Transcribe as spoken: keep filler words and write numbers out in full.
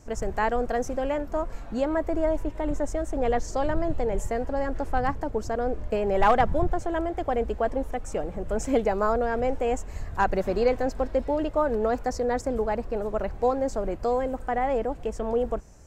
Presentaron tránsito lento y en materia de fiscalización señalar solamente en el centro de Antofagasta cursaron en el hora punta solamente cuarenta y cuatro infracciones. Entonces el llamado nuevamente es a preferir el transporte público, no estacionarse en lugares que no corresponden, sobre todo en los paraderos, que son muy importantes.